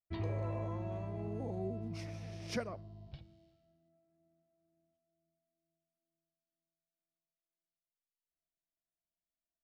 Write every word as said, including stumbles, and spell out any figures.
Oh, shut up.